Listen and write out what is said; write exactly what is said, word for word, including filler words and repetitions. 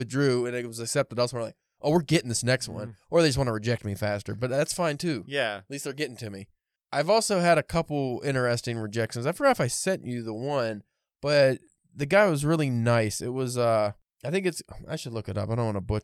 withdrew and it was accepted elsewhere, like, oh, we're getting this next one. Mm. Or they just want to reject me faster. But that's fine, too. Yeah. At least they're getting to me. I've also had a couple interesting rejections. I forgot if I sent you the one, but the guy was really nice. It was, uh, I think it's, I should look it up. I don't want to butcher.